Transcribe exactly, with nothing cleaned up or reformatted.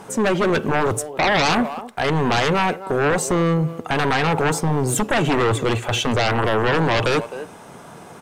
Jetzt sind wir hier mit Moritz Bauer, einem meiner großen, einer meiner großen Superheroes, würde ich fast schon sagen, oder Role Model.